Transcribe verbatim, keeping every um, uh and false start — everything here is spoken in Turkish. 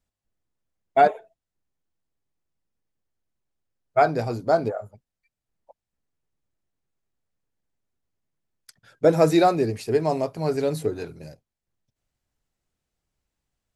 Ben ben de haz- ben de yazdım. Ben Haziran derim işte. Benim anlattığım Haziran'ı söylerim yani.